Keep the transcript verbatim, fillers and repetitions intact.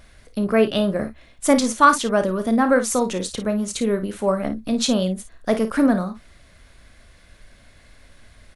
in great anger, sent his foster brother with a number of soldiers to bring his tutor before him, in chains, like a criminal.